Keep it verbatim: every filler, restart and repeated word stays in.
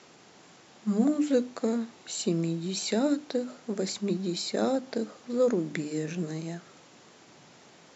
музыка семидесятых восьмидесятых зарубежная